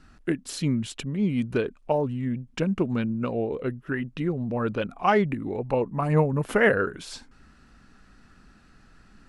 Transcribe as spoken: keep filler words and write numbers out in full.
It seems to me that all you gentlemen know a great deal more than I do about my own affairs.